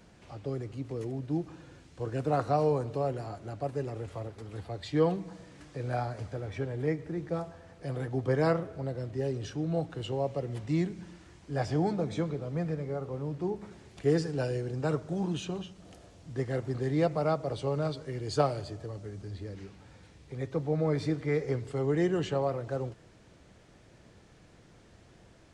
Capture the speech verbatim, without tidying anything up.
a todo el equipo de U T U, porque ha trabajado en toda la, la parte de la refacción, en la instalación eléctrica, en recuperar una cantidad de insumos, que eso va a permitir la segunda acción que también tiene que ver con U T U, que es la de brindar cursos de carpintería para personas egresadas del sistema penitenciario. En esto podemos decir que en febrero ya va a arrancar un